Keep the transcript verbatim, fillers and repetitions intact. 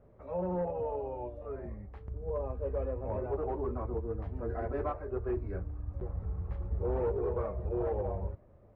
哦，对，哇，可以锻炼，哇，我这好多人呐，好多人呐，哎，没办法开始飞机啊。哦，这个棒，哦。